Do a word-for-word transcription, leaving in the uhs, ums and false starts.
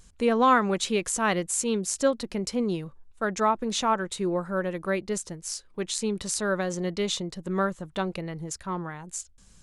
The alarm which he excited seemed still to continue, for a dropping shot or two were heard at a great distance, which seemed to serve as an addition to the mirth of Duncan and his comrades.